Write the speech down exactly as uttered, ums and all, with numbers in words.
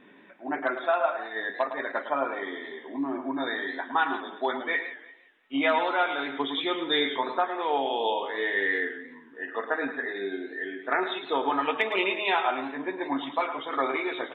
una calzada, eh, parte de la calzada de uno, una de las manos del puente, y ahora la disposición de cortarlo, eh, el cortar el, el, el tránsito, bueno, lo tengo en línea al intendente municipal José Rodríguez,